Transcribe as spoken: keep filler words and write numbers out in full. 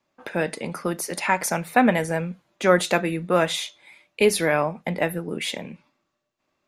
Output includes attacks on feminism, George W. Bush, Israel, and evolution.